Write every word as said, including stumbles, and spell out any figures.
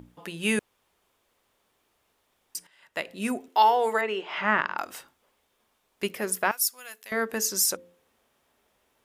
use that you already have, because that's what a therapist is supposed to do.